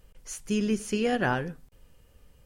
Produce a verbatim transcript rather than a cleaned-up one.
stiliserar